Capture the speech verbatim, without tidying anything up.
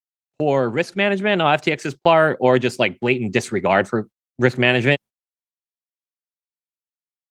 poor risk management on F T X's part, or just like blatant disregard for risk management?